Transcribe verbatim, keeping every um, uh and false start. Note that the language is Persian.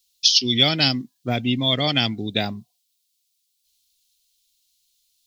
دستشویانم و بیمارانم بودم.